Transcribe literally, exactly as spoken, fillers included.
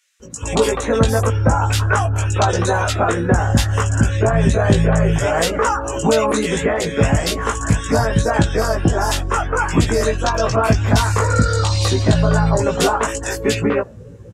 Will the killer never stop? Probably not, probably not. Bang, bang, bang, bang. We don't need the gang bang. Gunshot, gunshot. We get inside of our cop. Be careful out on the block. This be a